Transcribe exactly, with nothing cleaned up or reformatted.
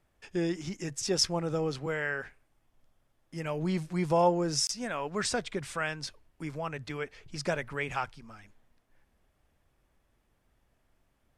it's just one of those where, you know, we've we've always, you know, we're such good friends. We want to do it. He's got a great hockey mind.